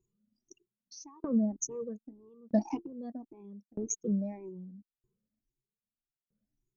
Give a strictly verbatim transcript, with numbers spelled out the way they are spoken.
Shadowmancer was the name of a heavy metal band based in Maryland.